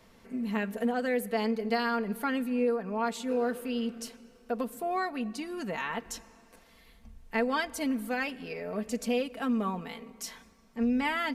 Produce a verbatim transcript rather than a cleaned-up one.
have others bend down in front of you and wash your feet. But before we do that, I want to invite you to take a moment. Imagine